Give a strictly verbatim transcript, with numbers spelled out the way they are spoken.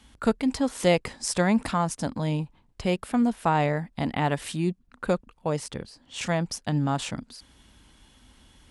Cook until thick, stirring constantly. Take from the fire and add a few cooked oysters, shrimps, and mushrooms.